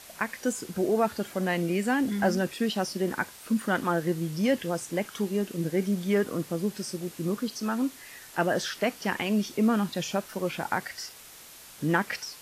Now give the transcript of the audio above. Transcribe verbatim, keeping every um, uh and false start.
Aktes beobachtet von deinen Lesern? Mhm. Also natürlich hast du den Akt fünfhundert Mal revidiert, du hast lektoriert und redigiert und versucht, es so gut wie möglich zu machen. Aber es steckt ja eigentlich immer noch der schöpferische Akt nackt